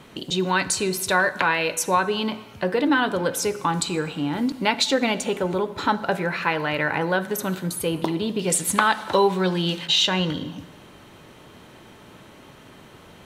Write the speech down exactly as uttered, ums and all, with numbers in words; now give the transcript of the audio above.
You want to start by swabbing a good amount of the lipstick onto your hand. Next, you're gonna take a little pump of your highlighter. I love this one from Saie Beauty because it's not overly shiny.